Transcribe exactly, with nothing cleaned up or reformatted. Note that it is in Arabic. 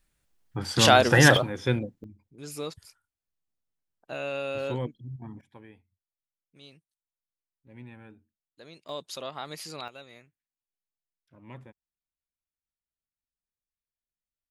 بس هو مش عارف مستحيل عشان بصراحة. يسنك. بالظبط. بس آه هو بصراحة مش طبيعي. مين؟ لامين يامال. ده مين؟ اه بصراحة عامل سيزون عالمي يعني. عامة